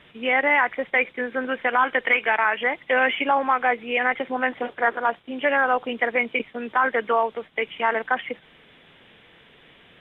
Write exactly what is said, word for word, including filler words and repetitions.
Ieri acesta extinzându-se la alte trei garaje și la o magazie. În acest moment se lucrează la stingere. La locul intervenției sunt alte două autospeciale ca și